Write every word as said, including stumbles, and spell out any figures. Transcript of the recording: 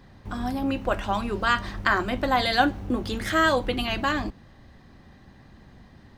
อ๋อยังมีปวดท้องอยู่บ้างอ่าไม่เป็นไรเลยแล้วหนูกินข้าวเป็นยังไงบ้าง